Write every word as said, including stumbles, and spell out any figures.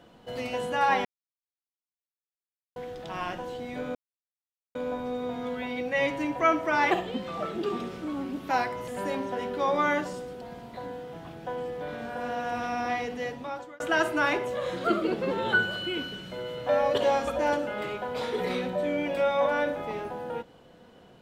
desire at you, urinating from pride, in fact simply coerced. I did much worse last night. How does that make you feel to know I'm filled